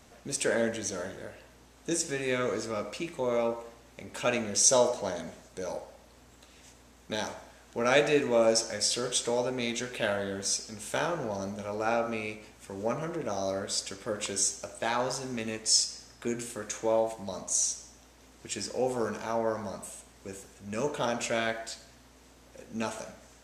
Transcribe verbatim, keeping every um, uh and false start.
Mister Energizar here. This video is about peak oil and cutting your cell plan bill. Now, what I did was I searched all the major carriers and found one that allowed me for one hundred dollars to purchase one thousand minutes good for twelve months, which is over an hour a month with no contract, nothing.